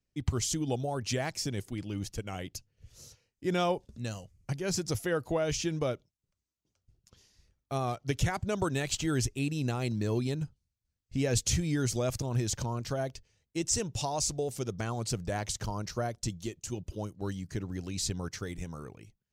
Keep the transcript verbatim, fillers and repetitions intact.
we pursue Lamar Jackson if we lose tonight? You know, no. I guess it's a fair question, but uh, the cap number next year is eighty-nine million dollars. He has two years left on his contract. It's impossible for the balance of Dak's contract to get to a point where you could release him or trade him early.